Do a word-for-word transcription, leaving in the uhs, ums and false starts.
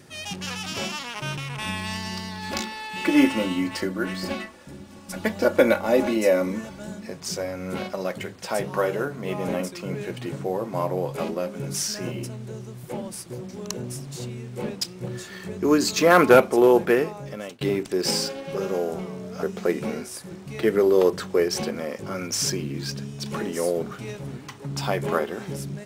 Good evening, YouTubers. I picked up an I B M. It's an electric typewriter made in nineteen fifty-four, model eleven C. It was jammed up a little bit, and I gave this little plate and gave it a little twist, and it unseized. It's a pretty old typewriter.